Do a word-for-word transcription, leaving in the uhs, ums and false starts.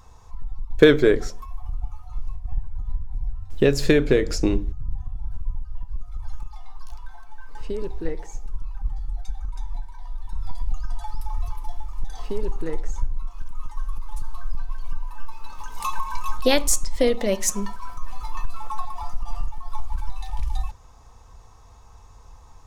Fehlpix. Jetzt fehlpixen. Fehlpix. Fehlpix. Jetzt fehlpixen.